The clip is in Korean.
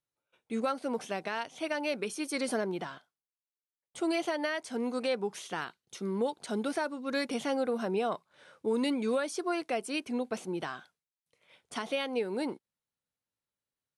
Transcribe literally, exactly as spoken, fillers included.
류광수 목사가 세강에 메시지를 전합니다. 총회사나 전국의 목사, 준목, 전도사 부부를 대상으로 하며 오는 유월 십오일까지 등록받습니다. 자세한 내용은